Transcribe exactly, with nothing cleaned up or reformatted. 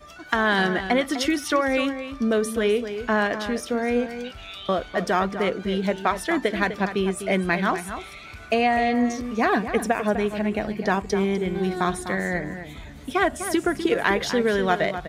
Um, and it's a true story, mostly uh, true story. A dog that we had fostered that had puppies in my house. And yeah, it's about how they kind of get like adopted and we foster. Yeah, it's super cute. I actually really love it.